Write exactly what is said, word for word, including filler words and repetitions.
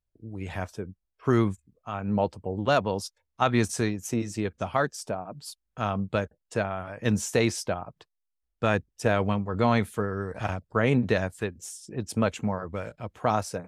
we have to prove on multiple levels. Obviously, it's easy if the heart stops, um, but uh, and stays stopped. But uh, when we're going for uh, brain death, it's it's much more of a, a process.